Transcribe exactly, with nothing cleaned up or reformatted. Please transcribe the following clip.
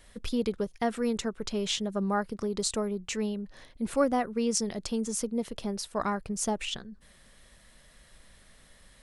repeated with every interpretation of a markedly distorted dream, and for that reason attains a significance for our conception.